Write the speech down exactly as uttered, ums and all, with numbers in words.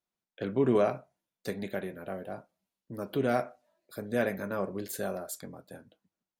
Helburua, teknikarien arabera, natura jendearengana hurbiltzea da azken batean.